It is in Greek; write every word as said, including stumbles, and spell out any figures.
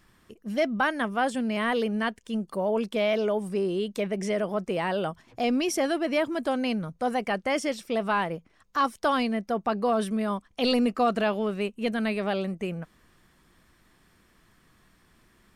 Δεν πάνε να βάζουν οι άλλοι Nat King Cole και ελ ο βι και δεν ξέρω εγώ τι άλλο. Εμείς εδώ, παιδιά, έχουμε τον Νίνο, το δεκατέσσερις Φλεβάρι. Αυτό είναι το παγκόσμιο ελληνικό τραγούδι για τον Άγιο Βαλεντίνο.